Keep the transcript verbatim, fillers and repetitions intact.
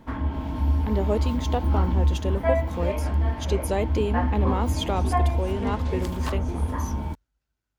An der heutigen Stadtbahnhaltestelle Hochkreuz steht seitdem eine maßstabsgetreue Nachbildung des Denkmals.